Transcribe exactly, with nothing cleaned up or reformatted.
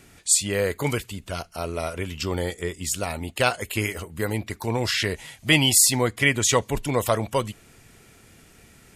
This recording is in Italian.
si è convertita alla religione eh, islamica, che ovviamente conosce benissimo, e credo sia opportuno fare un po' di